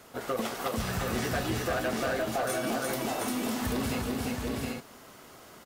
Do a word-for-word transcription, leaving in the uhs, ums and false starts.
Betul, betul, betul. Jadi tadi itu ada barang-barang yang unik, unik, unik.